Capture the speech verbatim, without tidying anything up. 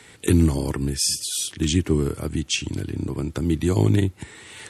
enorme, l'Egitto avvicina le novanta milioni,